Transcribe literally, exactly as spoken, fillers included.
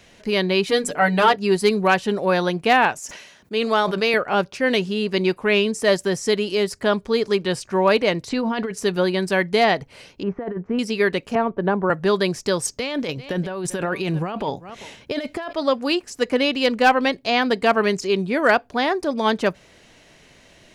European nations are not using Russian oil and gas. Meanwhile, the mayor of Chernihiv in Ukraine says the city is completely destroyed and two hundred civilians are dead. He said it's easier to count the number of buildings still standing than those that are in rubble. In a couple of weeks, the Canadian government and the governments in Europe plan to launch a